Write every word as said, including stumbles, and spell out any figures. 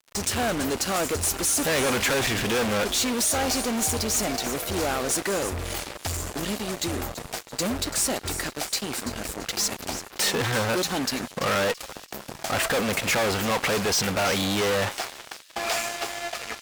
determine the target's specific... Yeah, I got a trophy for doing that. She was sighted in the city centre a few hours ago. Whatever you do, don't accept a cup of tea from her forty-seven. Good hunting. Alright. I've forgotten the controls. I've not played this in about a year.